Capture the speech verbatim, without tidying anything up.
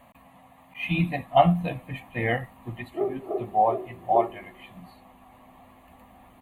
She's an unselfish player who distributes the ball in all directions.